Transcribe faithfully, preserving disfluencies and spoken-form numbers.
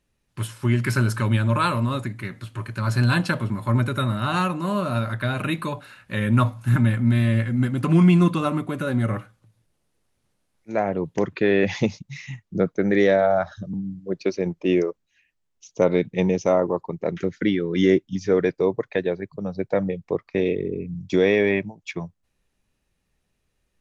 pues fui el que se les quedó mirando raro, ¿no? De que, pues, ¿por qué te vas en lancha? Pues mejor métete a nadar, ¿no? A- Acá rico. Eh, no, me, me, me, me tomó un minuto darme cuenta de mi error. Claro, porque no tendría mucho sentido estar en, en esa agua con tanto frío y, y sobre todo porque allá se conoce también porque llueve mucho.